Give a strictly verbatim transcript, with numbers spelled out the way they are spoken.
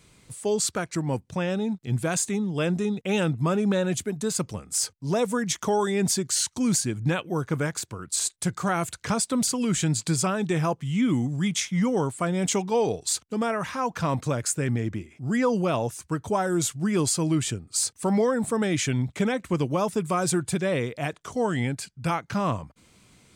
Full spectrum of planning, investing, lending, and money management disciplines. Leverage Corient's exclusive network of experts to craft custom solutions designed to help you reach your financial goals, no matter how complex they may be. Real wealth requires real solutions. For more information, connect with a wealth advisor today at corient dot com.